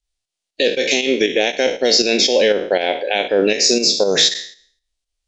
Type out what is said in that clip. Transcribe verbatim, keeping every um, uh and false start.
It became the backup presidential aircraft after Nixon's first